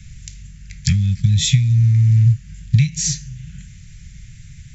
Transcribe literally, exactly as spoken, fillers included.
I will consume dates